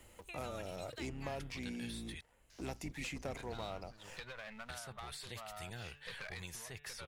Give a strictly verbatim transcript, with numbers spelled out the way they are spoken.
uh, Imaggi la tipicità romana. Dessa på släktingar och min sex